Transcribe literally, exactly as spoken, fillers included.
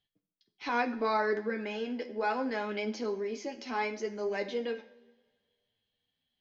Hagbard remained well known until recent times in the legend of